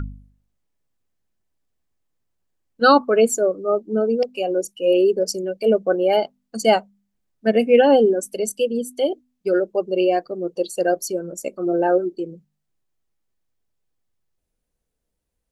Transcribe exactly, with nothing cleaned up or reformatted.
No, por eso, no, no digo que a los que he ido, sino que lo ponía, o sea, me refiero a de los tres que diste, yo lo pondría como tercera opción, o sea, como la última.